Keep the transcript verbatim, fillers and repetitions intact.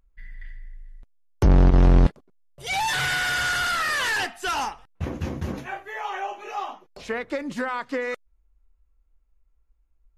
Chicken jockey!